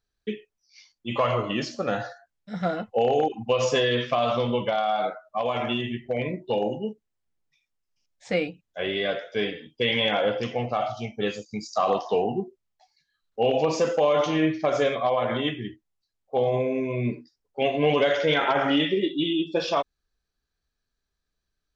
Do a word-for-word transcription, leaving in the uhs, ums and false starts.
e corre o risco, né? Uhum. Ou você faz um lugar ao ar livre com um toldo. Sei. Aí tem, tem, eu tenho contato de empresa que instala o toldo. Ou você pode fazer ao ar livre com, com num lugar que tenha ar livre e fechar